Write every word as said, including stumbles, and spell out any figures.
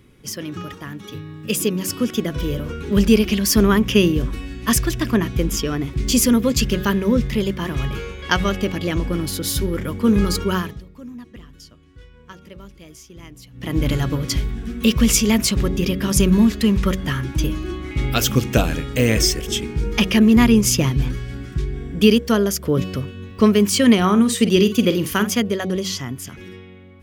sono importanti. E se mi ascolti davvero, vuol dire che lo sono anche io. Ascolta con attenzione. Ci sono voci che vanno oltre le parole. A volte parliamo con un sussurro, con uno sguardo, con un abbraccio. Altre volte è il silenzio a prendere la voce. E quel silenzio può dire cose molto importanti. Ascoltare è esserci. È camminare insieme. Diritto all'ascolto. Convenzione ONU sui diritti dell'infanzia e dell'adolescenza.